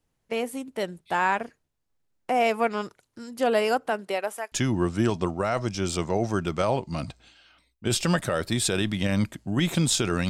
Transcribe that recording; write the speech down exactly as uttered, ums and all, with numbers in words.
Es intentar, eh, bueno, yo le digo tantear, o sea, to reveal the ravages of overdevelopment, Mister McCarthy said he began reconsidering